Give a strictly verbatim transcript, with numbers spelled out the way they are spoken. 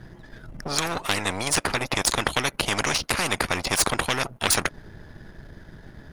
So eine miese Qualitätskontrolle käme durch keine Qualitätskontrolle außer